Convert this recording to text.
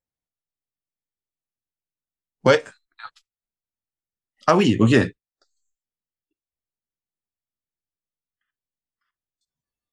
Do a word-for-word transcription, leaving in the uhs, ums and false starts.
Ouais. Ah oui, ok.